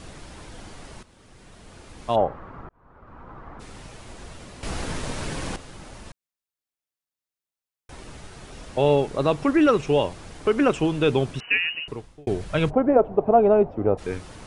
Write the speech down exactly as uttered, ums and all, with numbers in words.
Oh. 어, 아, 난 풀빌라도 좋아. 풀빌라 좋은데 너무 비싸. 그렇고. 아니, 풀빌라 좀 더 편하긴 하겠지, 우리한테.